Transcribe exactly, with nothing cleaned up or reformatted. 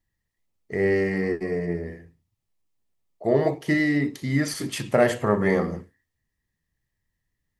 É, como que, que isso te traz problema?